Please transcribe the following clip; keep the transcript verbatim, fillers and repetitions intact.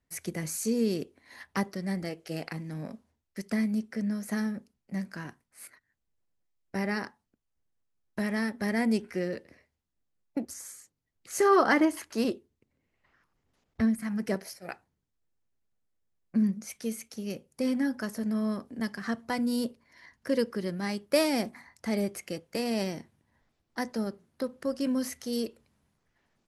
好きだし、あとなんだっけ、あの、豚肉のさん、なんか、バラ、バラ、バラ肉、そう、あれ好き。うん、サムギョプサル。うん、好き好き。で、なんかその、なんか葉っぱにくるくる巻いて、タレつけて、あと、トッポギも好き。